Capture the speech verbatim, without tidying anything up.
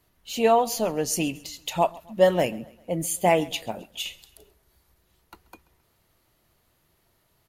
She also received top billing in "Stagecoach".